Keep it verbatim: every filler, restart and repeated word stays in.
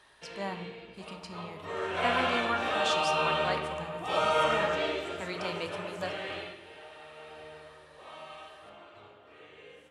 Then, he continued, every day more precious and more delightful than the day before, every day making me live